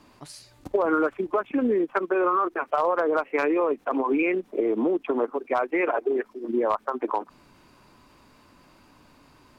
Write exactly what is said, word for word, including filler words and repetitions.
Bueno, la situación en San Pedro Norte hasta ahora, gracias a Dios, estamos bien, eh, mucho mejor que ayer. Ayer fue un día bastante complicado.